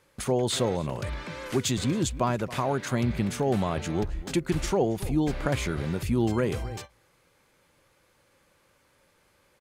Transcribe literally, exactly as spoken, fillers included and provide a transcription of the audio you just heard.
control solenoid, which is used by the powertrain control module to control fuel pressure in the fuel rail.